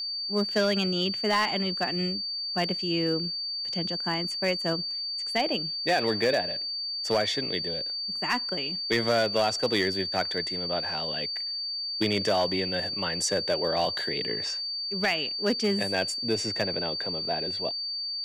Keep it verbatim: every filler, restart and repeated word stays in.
we're filling a need for that, and we've gotten quite a few potential clients for it, so it's exciting. Yeah, and we're good at it. So why shouldn't we do it? Exactly. We've uh, the last couple of years, we've talked to our team about how like we need to all be in the mindset that we're all creators. Right, which is... And that's this is kind of an outcome of that as well.